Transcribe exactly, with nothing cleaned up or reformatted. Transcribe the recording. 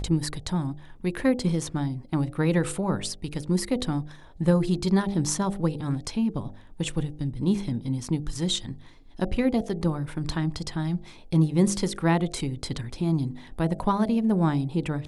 to Mousqueton recurred to his mind, and with greater force, because Mousqueton, though he did not himself wait on the table, which would have been beneath him in his new position, appeared at the door from time to time, and evinced his gratitude to D'Artagnan by the quality of the wine he drank